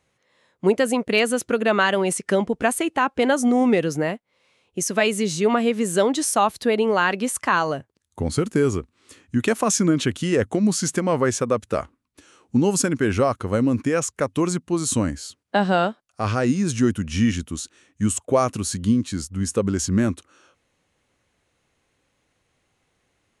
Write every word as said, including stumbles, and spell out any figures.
Muitas empresas programaram esse campo para aceitar apenas números, né? Isso vai exigir uma revisão de software em larga escala. Com certeza. E o que é fascinante aqui é como o sistema vai se adaptar. O novo C N P J vai manter as quatorze posições. Uhum. A raiz de oito dígitos e os quatro seguintes do estabelecimento